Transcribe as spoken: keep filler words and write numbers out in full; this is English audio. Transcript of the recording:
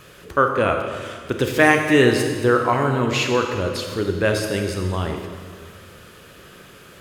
perk up. But the fact is, there are no shortcuts for the best things in life.